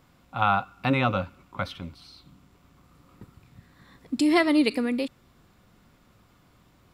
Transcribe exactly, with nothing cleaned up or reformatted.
Uh, any other questions? Do you have any recommendations?